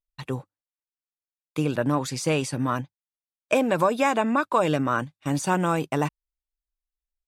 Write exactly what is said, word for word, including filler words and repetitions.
Tilda nousi seisomaan. Emme voi jäädä makoilemaan, hän sanoi ja lähti.